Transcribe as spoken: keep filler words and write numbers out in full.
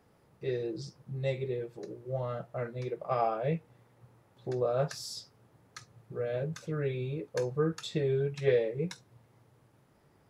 is negative one or negative I plus rad three over two j